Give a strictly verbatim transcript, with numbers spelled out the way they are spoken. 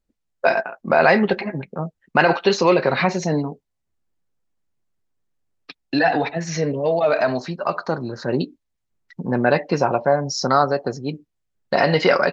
بقى, بقى لعيب متكامل اه. ما انا كنت لسه بقول لك انا حاسس انه، لا وحاسس ان هو بقى مفيد اكتر للفريق لما ركز على فعلا الصناعه زي التسجيل. لان في اوقات